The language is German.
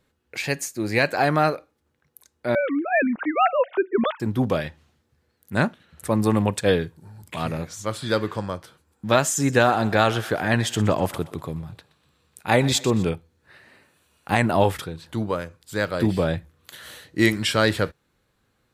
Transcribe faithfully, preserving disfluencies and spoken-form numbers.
schätzt du? Sie hat einmal äh, in Dubai, ne? Von so einem Hotel war das. Was sie da bekommen hat. Was sie da an Gage für eine Stunde Auftritt bekommen hat. Eine Stunde. Ein Auftritt. Dubai, sehr reich. Dubai. Irgendein Scheich hat